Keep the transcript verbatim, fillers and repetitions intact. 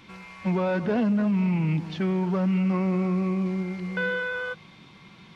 വദനം ചുവന്നു